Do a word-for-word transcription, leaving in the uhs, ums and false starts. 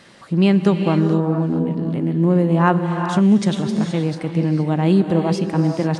Acogimiento, cuando bueno, en, el, en el nueve de Av son muchas las tragedias que tienen lugar ahí, pero básicamente las